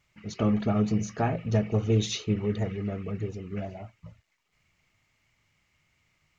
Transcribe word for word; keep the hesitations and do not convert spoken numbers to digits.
Storm clouds in the sky, Jacko wished he would have remembered his umbrella.